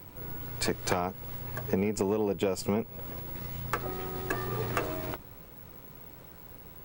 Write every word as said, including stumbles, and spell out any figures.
tick-tock. It needs a little adjustment.